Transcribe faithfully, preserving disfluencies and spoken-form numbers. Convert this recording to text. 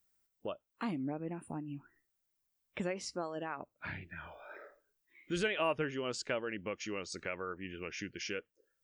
What? I am rubbing off on you. Because I spell it out. I know. If there's any authors you want us to cover, any books you want us to cover, if you just want to shoot the shit,